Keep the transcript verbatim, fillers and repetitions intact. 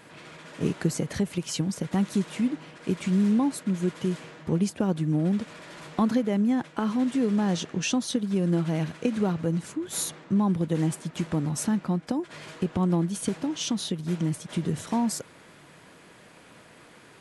Et que cette réflexion, cette inquiétude est une immense nouveauté pour l'histoire du monde, André Damien a rendu hommage au chancelier honoraire Édouard Bonnefosse, membre de l'Institut pendant cinquante ans et pendant dix-sept ans chancelier de l'Institut de France